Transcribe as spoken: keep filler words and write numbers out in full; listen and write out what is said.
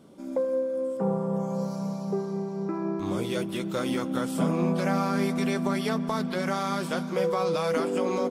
Моя дикая Кассандра, игривая подра, затмевала разум.